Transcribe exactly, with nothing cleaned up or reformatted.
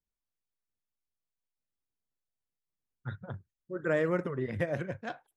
वो ड्राइवर थोड़ी है यार।